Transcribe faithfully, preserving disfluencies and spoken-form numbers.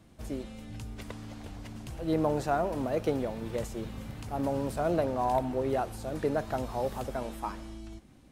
而夢想唔係一件容易嘅事，但夢想令我每日想變得更好，跑得更快。